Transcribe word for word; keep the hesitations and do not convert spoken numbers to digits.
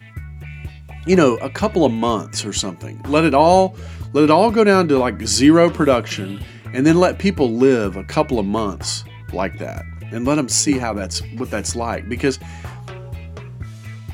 you know, a couple of months or something. Let it all, let it all go down to like zero production, and then let people live a couple of months like that, and let them see how that's, what that's like. Because